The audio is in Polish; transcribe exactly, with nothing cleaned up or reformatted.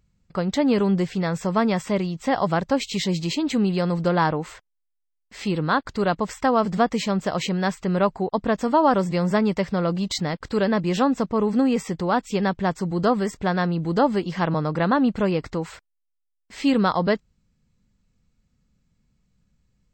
Kończenie rundy finansowania serii C o wartości sześćdziesiąt milionów dolarów. Firma, która powstała w dwa tysiące osiemnastym roku, opracowała rozwiązanie technologiczne, które na bieżąco porównuje sytuację na placu budowy z planami budowy i harmonogramami projektów. Firma obecnie